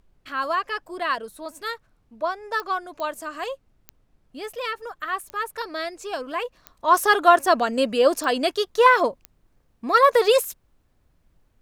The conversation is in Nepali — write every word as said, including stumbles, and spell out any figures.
हावाका कुराहरू सोच्न बन्द गर्नुपर्छ है। यसले आफ्नो आसपासका मान्छेहरूलाई असर गर्छ भन्ने भेउ छैन कि क्या हो? मलाई त रिस